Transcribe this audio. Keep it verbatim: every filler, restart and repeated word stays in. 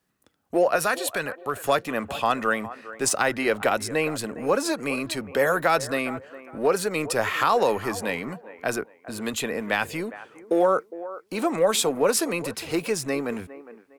Well, as I've just been reflecting and pondering this idea of God's names and what does it mean to bear God's name, what does it mean to hallow his name, as it is mentioned in Matthew, or even more so, what does it mean to take his name and